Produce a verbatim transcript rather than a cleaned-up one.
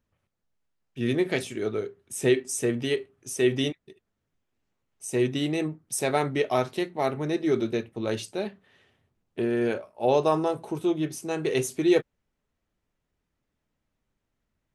Birini kaçırıyordu. Sev, sevdiği sevdiğin sevdiğini seven bir erkek var mı ne diyordu Deadpool'a işte. Ee, o adamdan kurtul gibisinden bir espri